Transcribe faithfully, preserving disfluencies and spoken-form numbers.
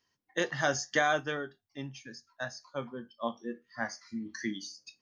It has gathered interest as coverage of it has increased.